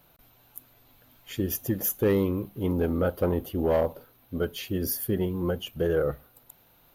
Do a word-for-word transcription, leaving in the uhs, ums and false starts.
She is still staying in the maternity ward, but she is feeling much better.